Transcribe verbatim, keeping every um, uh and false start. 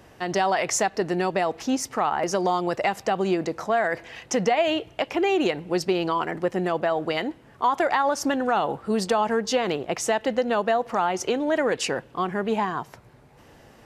Mandela accepted the Nobel Peace Prize along with F W de Klerk. Today, a Canadian was being honored with a Nobel win. Author Alice Munro, whose daughter Jenny accepted the Nobel Prize in Literature on her behalf.